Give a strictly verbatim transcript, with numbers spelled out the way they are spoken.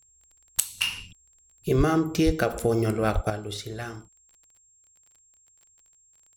Imam tye ka pwonyo lwak pa lucilam.